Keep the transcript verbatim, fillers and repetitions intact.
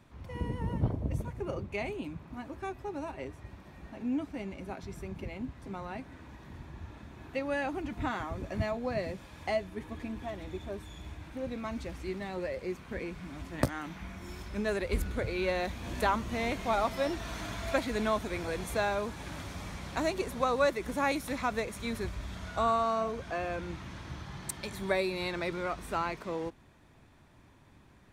It's like a little game. Like, look how clever that is. Like, nothing is actually sinking in to my leg. They were a hundred pounds and they're worth every fucking penny, because if you live in Manchester, you know that it is pretty, I'll turn it around, you know that it is pretty uh, damp here quite often, especially the north of England. So I think it's well worth it, because I used to have the excuse of, oh, um, it's raining and maybe we're not cycle.